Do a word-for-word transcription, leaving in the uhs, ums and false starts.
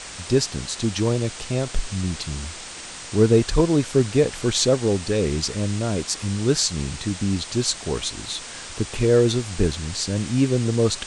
distance to join a camp meeting, where they totally forget for several days and nights in listening to these discourses the cares of business and even the most